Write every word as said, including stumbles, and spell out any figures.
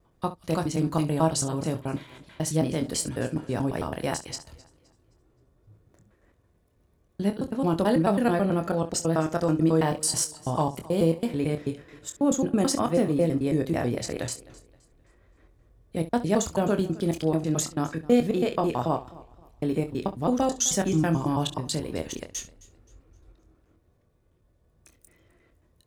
Akateemisen kambriarsalaurseuran tässä jäsentysten hörnottia hoilauden järjestö. Lepomato välillä kalpastolehta toimii järjestössä A T E eli Suomessa asevielentien työtyöjärjestöstä. Ja jaoskon sodinkin tuomisina P V A H eli vapaus ja isänmaa selviys.